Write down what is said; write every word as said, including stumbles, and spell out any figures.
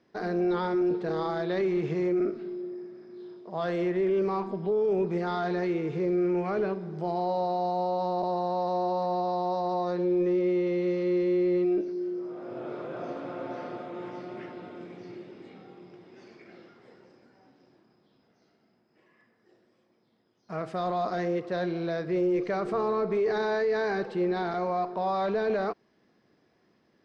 أنعمت عليهم غير المغضوب عليهم ولا الضالين. أفرأيت الذي كفر بآياتنا وقال لا